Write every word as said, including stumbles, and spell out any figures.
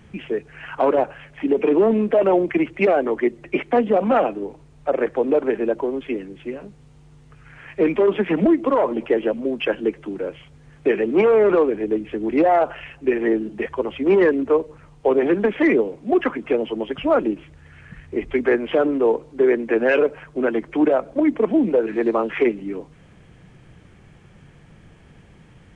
dice. Ahora, si le preguntan a un cristiano que está llamado a responder desde la conciencia, entonces es muy probable que haya muchas lecturas, desde el miedo, desde la inseguridad, desde el desconocimiento o desde el deseo. Muchos cristianos homosexuales, estoy pensando, deben tener una lectura muy profunda desde el Evangelio,